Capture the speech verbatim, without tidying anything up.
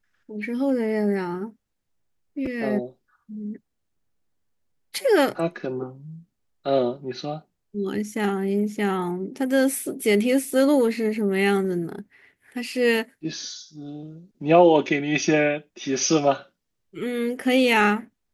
古时候的月亮，月，嗯，嗯，这个它可能，嗯，你说，我想一想，它的思解题思路是什么样子呢？它是，其实你要我给你一些提示吗？嗯，可以啊。